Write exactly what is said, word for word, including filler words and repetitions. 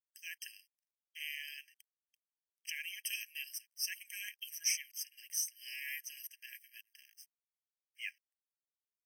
Plateau. And Johnny Utah nails it. Second guy overshoots and like slides off the back of it and dies. Yeah.